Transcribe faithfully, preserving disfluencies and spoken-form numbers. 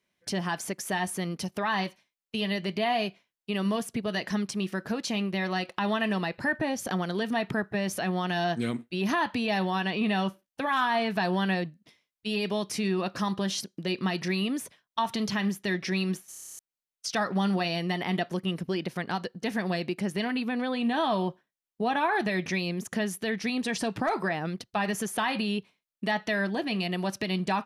to have success and to thrive. At the end of the day, you know, most people that come to me for coaching, they're like, I want to know my purpose. I want to live my purpose. I want to yep. be happy. I want to, you know, thrive. I want to be able to accomplish the, my dreams. Oftentimes their dreams start one way and then end up looking completely different, other, different way because they don't even really know what are their dreams because their dreams are so programmed by the society that they're living in and what's been indoctrinated